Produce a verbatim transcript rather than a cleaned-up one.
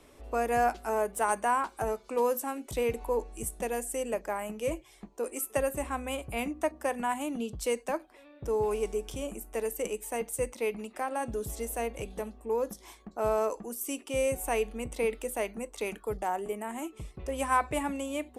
पर ज़्यादा क्लोज हम थ्रेड को इस तरह से लगाएंगे तो इस तरह से हमें एंड तक करना है, नीचे तक। तो ये देखिए इस तरह से एक साइड से थ्रेड निकाला, दूसरी साइड एकदम क्लोज, उसी के साइड में थ्रेड के साइड में थ्रेड को डाल लेना है। तो यहाँ पे हमने ये